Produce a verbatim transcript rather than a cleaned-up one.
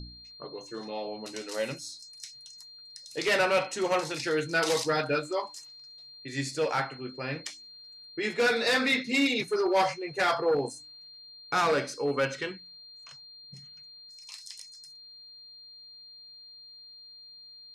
I'll go through them all when we're doing the randoms. Again, I'm not two hundred percent sure. Isn't that what Brad does, though? Is he still actively playing? We've got an M V P for the Washington Capitals, Alex Ovechkin.